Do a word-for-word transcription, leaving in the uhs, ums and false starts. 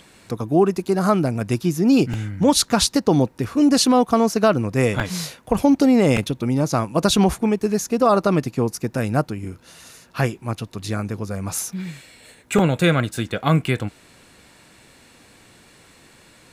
とか合理的な判断ができずに、うん、もしかしてと思って踏んでしまう可能性があるので、はい、これ本当にねちょっと皆さん私も含めてですけど改めて気をつけたいなという、はいまあ、ちょっと事案でございます、うん、今日のテーマについてアンケート